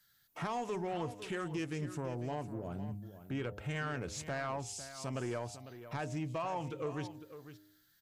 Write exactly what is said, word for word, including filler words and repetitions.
how the role of caregiving for a loved one, be it a parent, a spouse, somebody else, has evolved over